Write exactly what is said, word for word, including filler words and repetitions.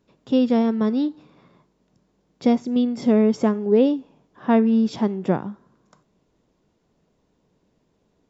K Jayamani Jasmine Ser Xiang Wei Harichandra